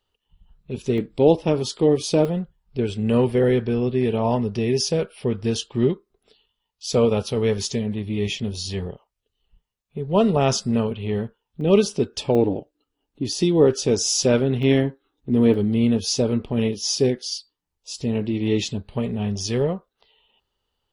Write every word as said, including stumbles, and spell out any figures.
If they both have a score of seven, there's no variability at all in the data set for this group, so that's why we have a standard deviation of zero. Okay, one last note here. Notice the total. You see where it says seven here, and then we have a mean of seven point eight six, standard deviation of zero point nine zero.